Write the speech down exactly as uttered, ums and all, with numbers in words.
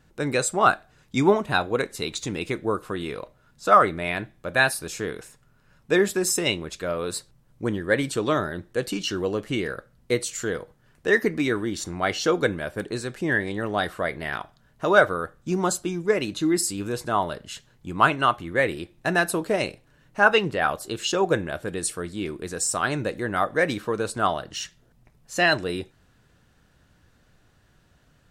then guess what? You won't have what it takes to make it work for you. Sorry, man, but that's the truth. There's this saying which goes, when you're ready to learn, the teacher will appear. It's true. There could be a reason why Shogun Method is appearing in your life right now. However, you must be ready to receive this knowledge. You might not be ready, and that's okay. Having doubts if Shogun Method is for you is a sign that you're not ready for this knowledge. Sadly,